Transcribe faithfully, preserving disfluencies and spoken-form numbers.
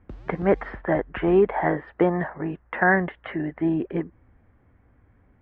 admits that Jade has been returned to the